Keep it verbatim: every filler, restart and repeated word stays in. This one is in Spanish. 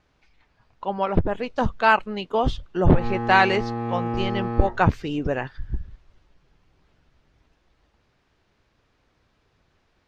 Como los perritos cárnicos, los vegetales contienen poca fibra.